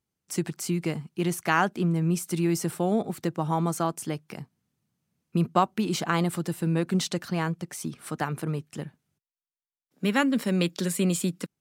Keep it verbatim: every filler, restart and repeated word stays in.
zu überzeugen, ihr Geld in einem mysteriösen Fonds auf den Bahamas anzulegen. Mein Papi war einer der vermögendsten Klienten von diesem Vermittler. Wir wollen dem Vermittler seine Seite